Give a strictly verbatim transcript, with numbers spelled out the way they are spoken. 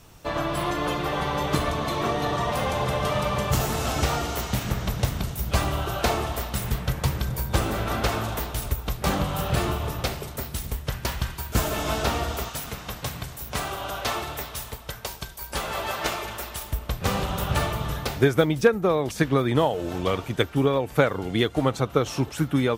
Des de mitjan del segle dinou, l'arquitectura del ferro havia començat a substituir